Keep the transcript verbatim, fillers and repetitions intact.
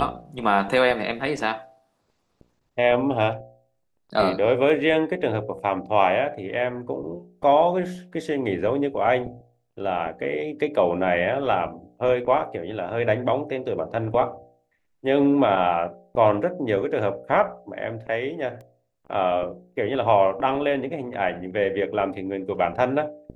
Đó. Nhưng mà theo em thì em thấy sao? Em hả? Thì Ờ. đối với riêng cái trường hợp của Phạm Thoại á, thì em cũng có cái, cái suy nghĩ giống như của anh, là cái cái cầu này á, làm hơi quá, kiểu như là hơi đánh bóng tên tuổi bản thân quá. Nhưng mà còn rất nhiều cái trường hợp khác mà em thấy nha. Ờ, kiểu như là họ đăng lên những cái hình ảnh về việc làm thiện nguyện của bản thân đó,